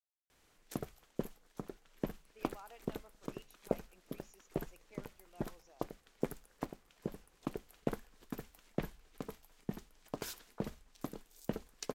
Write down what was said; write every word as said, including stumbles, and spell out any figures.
The allotted number for each type increases as a character levels up.